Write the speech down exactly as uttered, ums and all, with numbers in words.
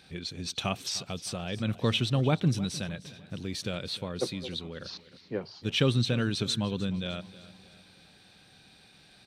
his, his toughs outside. And, of course, there's no weapons in the Senate, at least uh, as far as Caesar's aware. Yes. The chosen senators have smuggled in uh,